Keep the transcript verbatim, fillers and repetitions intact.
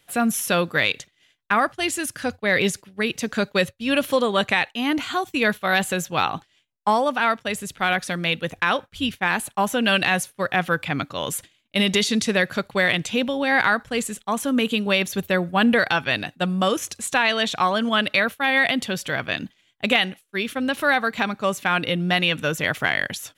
Sounds so great. Our Place's cookware is great to cook with, beautiful to look at, and healthier for us as well. All of Our Place's products are made without P FAS, also known as forever chemicals. In addition to their cookware and tableware, Our Place is also making waves with their Wonder Oven, the most stylish all-in-one air fryer and toaster oven. Again, free from the forever chemicals found in many of those air fryers.